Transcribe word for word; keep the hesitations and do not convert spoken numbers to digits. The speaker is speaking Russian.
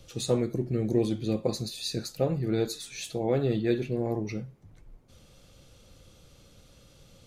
что самой крупной угрозой безопасности всех стран является существование ядерного оружия.